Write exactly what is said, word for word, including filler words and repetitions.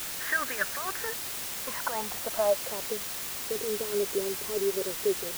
Sylvia Fulton? exclaimed the surprised Cappy, looking down at the untidy little figure.